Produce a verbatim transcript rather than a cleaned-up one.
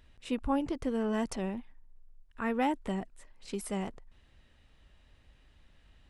She pointed to the letter. "I read that," she said.